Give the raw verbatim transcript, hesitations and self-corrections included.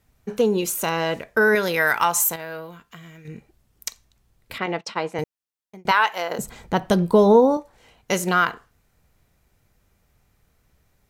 Thing you said earlier also um, kind of ties in, and that is that the goal is not